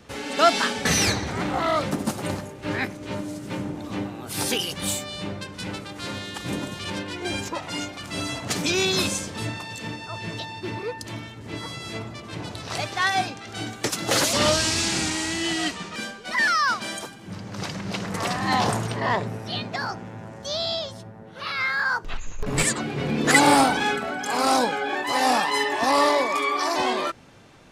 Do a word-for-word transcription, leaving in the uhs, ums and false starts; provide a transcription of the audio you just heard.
Opa! Cacete! Isso! Eita aí! Não! Sinto! Please! Help! Oh! Oh! Oh!